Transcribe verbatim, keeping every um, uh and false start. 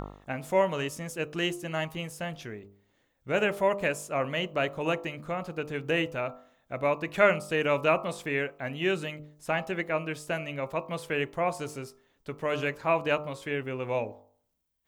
and formally since at least the nineteenth century. Weather forecasts are made by collecting quantitative data about the current state of the atmosphere and using scientific understanding of atmospheric processes to project how the atmosphere will evolve.